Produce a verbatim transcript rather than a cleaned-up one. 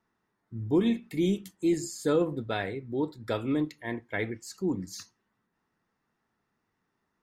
Bull Creek is served by both government and private schools.